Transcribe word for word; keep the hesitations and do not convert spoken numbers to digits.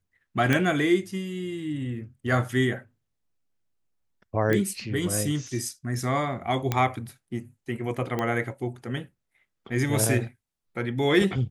Banana, leite e, e aveia. Bem, Forte, bem mas. simples, mas ó, algo rápido. E tem que voltar a trabalhar daqui a pouco também. Mas e Cara, você? Tá de boa aí?